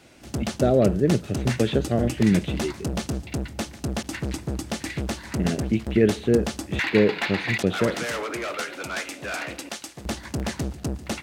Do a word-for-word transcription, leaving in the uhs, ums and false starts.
iddia vardı değil mi? Kasımpaşa Samsun maçıydı. Yani ilk yarısı işte Kasımpaşa